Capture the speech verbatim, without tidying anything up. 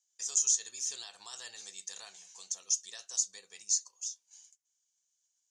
Empezó su servicio en la Armada en el Mediterráneo contra los piratas berberiscos.